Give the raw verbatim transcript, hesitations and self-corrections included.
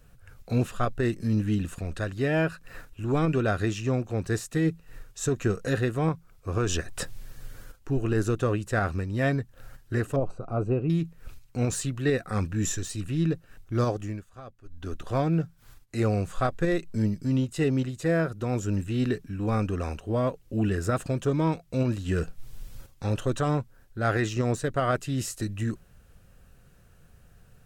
ont frappé une ville frontalière, loin de la région contestée, ce que Erevan rejette. Pour les autorités arméniennes, les forces azéries ont ciblé un bus civil lors d'une frappe de drone et ont frappé une unité militaire dans une ville loin de l'endroit où les affrontements ont lieu. Entre-temps, la région séparatiste du